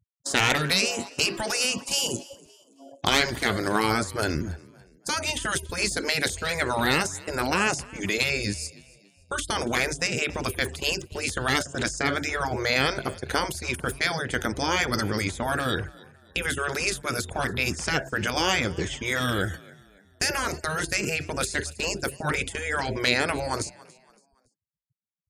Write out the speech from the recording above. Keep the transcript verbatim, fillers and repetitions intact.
Saturday, April the eighteenth. I'm Kevin Rossman. Saugeen Shores police have made a string of arrests in the last few days. First, on Wednesday, April the fifteenth, police arrested a seventy-year-old man of Tecumseh for failure to comply with a release order. He was released with his court date set for July of this year. Then on Thursday, April the sixteenth, a forty-two-year-old man of Owen